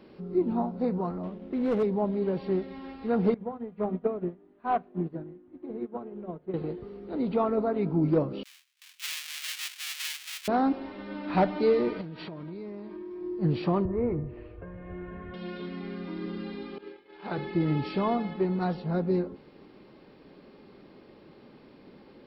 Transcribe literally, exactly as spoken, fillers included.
اینها حیوانات به یه حیوان میرسه، اینم حیوان جانداره، حرف میزنه، دیگه حیوان ناطقه، یعنی جانوری گویاست. نه حد انسانی انسان نیست. حد انسان به مذهب